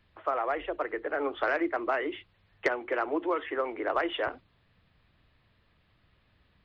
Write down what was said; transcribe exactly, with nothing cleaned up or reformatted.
fa la baixa perquè tenen un salari tan baix que aunque la mútua els doni la baixa,